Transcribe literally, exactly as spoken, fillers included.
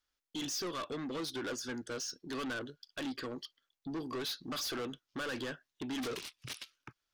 Il sort à Hombros de Las Ventas, Grenade, Alicante, Burgos, Barcelone, Malaga et Bilbao.